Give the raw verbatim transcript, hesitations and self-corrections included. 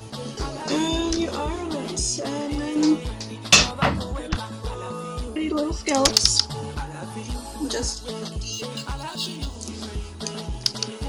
And your armlets, and then pretty little scallops. Just